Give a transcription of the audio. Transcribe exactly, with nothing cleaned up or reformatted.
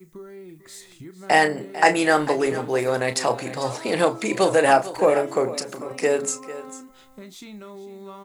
And I mean, unbelievably, when I tell people, you know, people that have quote unquote typical kids,